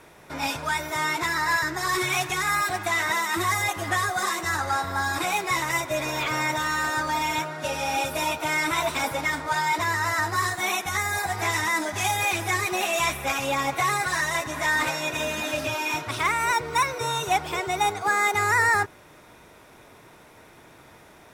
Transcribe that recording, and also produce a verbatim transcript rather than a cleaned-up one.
ولا انا ما هجرتها وانا والله ما ادري على وين جيتها الحزنه وانا ما غدرتها وجيتني السيا ترى جزاهري حملني بحمل وانا